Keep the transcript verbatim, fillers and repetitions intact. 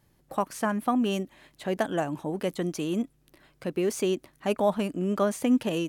擴散方面取得良好嘅進展。佢表示喺過去五個星期